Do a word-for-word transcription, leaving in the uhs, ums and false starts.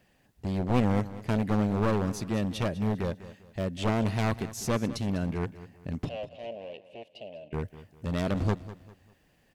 The winner, kind of going away once again, Chattanooga, had John Houck at seventeen under and Paul Conroy at fifteen under. Then Adam Hook